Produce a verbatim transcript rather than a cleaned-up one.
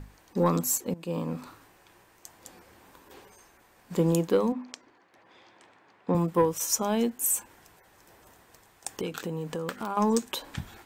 once again the needle on both sides, take the needle out,